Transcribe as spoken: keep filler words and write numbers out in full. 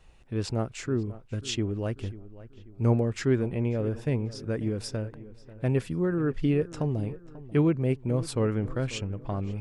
It is not true that she would like it. No more true than any other things that you have said. And if you were to repeat it till night, it would make no sort of impression upon me.